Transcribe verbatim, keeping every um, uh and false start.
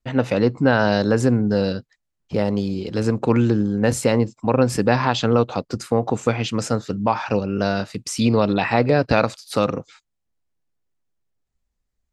احنا في عيلتنا لازم ن- يعني لازم كل الناس يعني تتمرن سباحة، عشان لو اتحطيت في موقف وحش مثلا في البحر ولا في بسين ولا حاجة تعرف تتصرف.